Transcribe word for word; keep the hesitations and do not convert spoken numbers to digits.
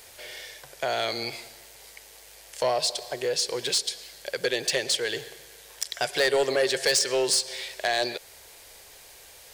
um, fast, I guess, or just a bit intense, really. I've played all the major festivals, and